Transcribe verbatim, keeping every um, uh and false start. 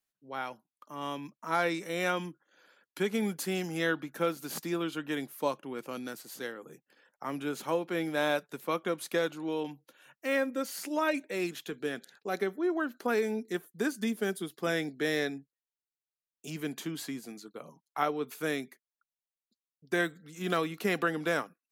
Wow. Um, I am picking the team here because the Steelers are getting fucked with unnecessarily. I'm just hoping that the fucked up schedule and the slight age to Ben. Like if we were playing, if this defense was playing Ben even two seasons ago, I would think they're, you know, you can't bring him down.